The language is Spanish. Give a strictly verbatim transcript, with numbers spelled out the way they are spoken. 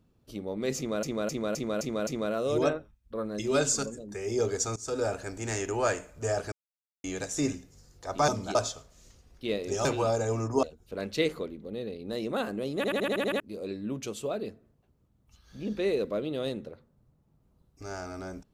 Dijimos Messi, Messi, Messi, Messi, Messi, Messi, Maradona, igual, Ronaldinho. Igual so, te digo que son solo de Argentina y Uruguay. De Argentina y Brasil. Capaz un uruguayo. ¿De dónde puede haber algún uruguayo? Francescoli, ponele, y nadie más. No hay nada. El Lucho Suárez. Bien pedo, para mí no entra. No, no, no entra.